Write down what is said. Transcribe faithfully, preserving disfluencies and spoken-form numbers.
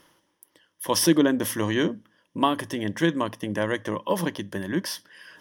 For Ségolène de Fleurieu, Marketing and Trade Marketing Director of Reckitt Benelux,